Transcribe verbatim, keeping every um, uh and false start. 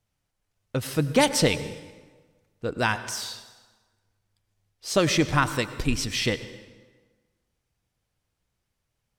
of forgetting that that sociopathic piece of shit